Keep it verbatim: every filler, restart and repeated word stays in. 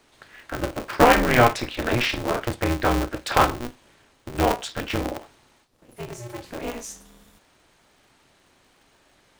and that the primary articulation work is being done with the tongue, not the jaw. Fingers in front of your ears.